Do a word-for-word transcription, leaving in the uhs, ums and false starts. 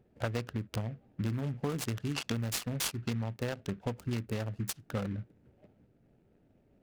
avec le temps, les nombreuses et riches donations supplémentaires de propriétaires viticoles.